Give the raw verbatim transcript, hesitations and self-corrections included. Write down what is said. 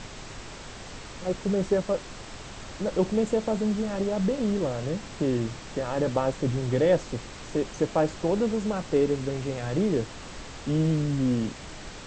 Aí comecei a fa... Não, eu comecei a fazer engenharia A B I lá, né? Que, que é a área básica de ingresso. Você faz todas as matérias da engenharia e